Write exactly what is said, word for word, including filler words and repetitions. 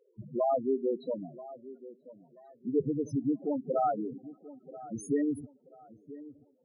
Flávio Bolsonaro. Em defesa civil contrário, Vicente